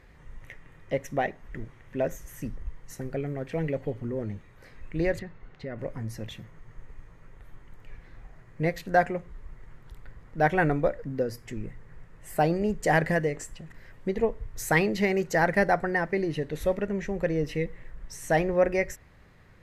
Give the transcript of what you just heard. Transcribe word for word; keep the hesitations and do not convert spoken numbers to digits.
X by two plus सी संकलन अचळांक लखो भूलो नहीं। क्लियर है, जे आपणो आंसर है। नेक्स्ट दाखलो, दाखला नंबर दस જોઈએ। साइननी चार घात एक्स है। मित्रों साइन है एनी चार घात आपने आपेली है, तो सौप्रथम शू करिए छे, साइन वर्ग एक्स